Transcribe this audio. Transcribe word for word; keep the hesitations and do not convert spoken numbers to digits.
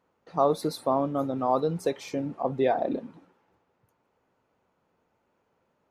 The house is found on the northern section of the island.